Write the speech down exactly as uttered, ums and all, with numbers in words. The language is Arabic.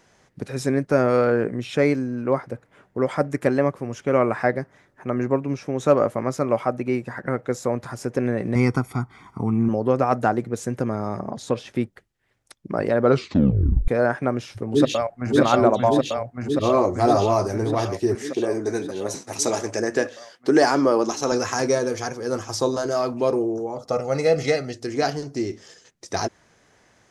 بتحس ان انت مش شايل لوحدك. ولو حد كلمك في مشكلة ولا حاجة، احنا مش برضو مش في مسابقة، فمثلا لو حد جه يحكي لك قصة وانت حسيت ان ان هي تافهة، او ان الموضوع ده عدى عليك بس انت ما اثرش فيك، ما يعني بلاش كده، احنا مش في مسابقة مش ومش مش بنعلي على بعض. مش اه تعالى على بعض. يعني انا واحد بيحكي لي مشكله يقول لي ده مثلا حصل واحد اتنين ثلاثه، تقول له يا عم والله حصل لك ده حاجه، ده مش عارف ايه، ده انا حصل لي انا اكبر واكتر، وانا جاي مش جاي مش مش جاي عشان انت تتعلم